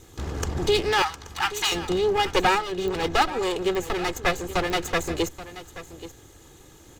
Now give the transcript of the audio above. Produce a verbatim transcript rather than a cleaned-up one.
Do, no, I'm saying, do you want the dollar or do you want to double it and give it to the next person so the next person gets, so the next person gets